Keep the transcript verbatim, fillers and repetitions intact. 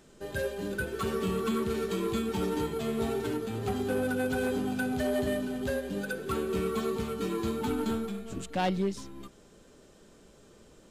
Sus calles